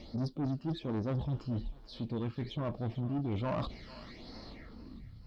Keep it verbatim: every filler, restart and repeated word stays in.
Dispositif sur les apprentis, suite aux réflexions approfondies de Jean Arthuis.